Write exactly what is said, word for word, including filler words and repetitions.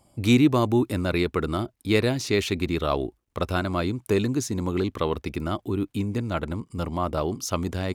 ഗിരി ബാബു എന്നറിയപ്പെടുന്ന യെരാ ശേഷഗിരി റാവു, പ്രധാനമായും തെലുങ്ക് സിനിമകളിൽ പ്രവർത്തിക്കുന്ന ഒരു ഇന്ത്യൻ നടനും നിർമ്മാതാവും സംവിധായകനുമാണ്.